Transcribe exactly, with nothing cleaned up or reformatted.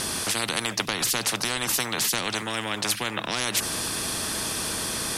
I've had any debate settled. The only thing that settled in my mind is when I actually